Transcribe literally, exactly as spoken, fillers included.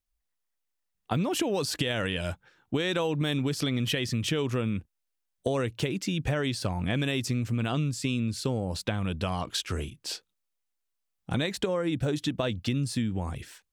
I'm not sure what's scarier, weird old men whistling and chasing children, or a Katy Perry song emanating from an unseen source down a dark street. Our next story posted by Ginsu Wife.